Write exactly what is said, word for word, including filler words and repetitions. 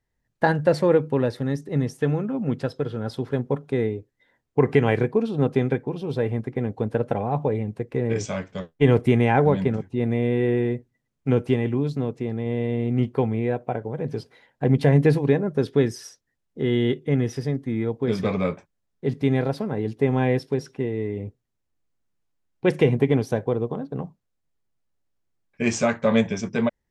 Tanta sobrepoblación es- en este mundo, muchas personas sufren porque, porque no hay recursos, no tienen recursos, hay gente que no encuentra trabajo, hay gente que, que no tiene agua, que no Exactamente. tiene, no tiene luz, no tiene ni comida para comer, entonces hay mucha gente sufriendo, entonces pues eh, en ese sentido Es pues él, verdad. él tiene razón, ahí el tema es pues que, pues que hay gente que no está de acuerdo con eso, ¿no? Exactamente. Ese tema